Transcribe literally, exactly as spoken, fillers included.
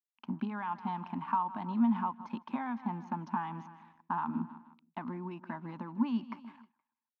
can be around him, can help, and even help take care of him sometimes um, every week or every other week.